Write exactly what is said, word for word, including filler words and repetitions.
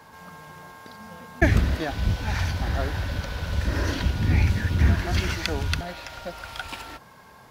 Ja. Nou,